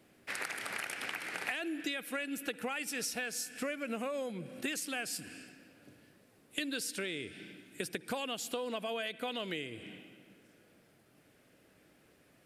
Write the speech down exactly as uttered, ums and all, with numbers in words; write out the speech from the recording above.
And, dear friends, the crisis has driven home this lesson. Industry is the cornerstone of our economy.